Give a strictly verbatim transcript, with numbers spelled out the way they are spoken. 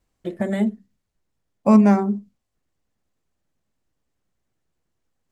Né? Ou não?